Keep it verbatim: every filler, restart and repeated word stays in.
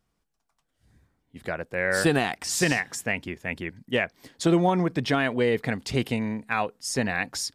You've got it there. Synax. Synax. Thank you. Thank you. Yeah. So the one with the giant wave kind of taking out Synax.